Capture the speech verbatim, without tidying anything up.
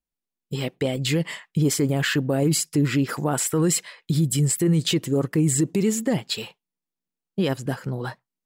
И опять же, если не ошибаюсь, ты же и хвасталась единственной четверкой из-за пересдачи. Я вздохнула.